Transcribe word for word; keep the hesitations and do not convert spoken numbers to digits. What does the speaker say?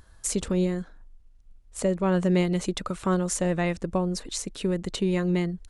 "Citoyen," said one of the men as he took a final survey of the bonds which secured the two young men,